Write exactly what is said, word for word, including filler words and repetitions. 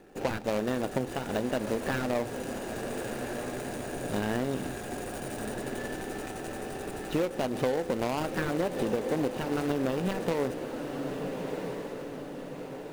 Quạt rồi nên là không sợ đánh tần số cao đâu. Đấy. Trước tần số của nó cao nhất chỉ được có một trăm năm mươi mấy héc thôi.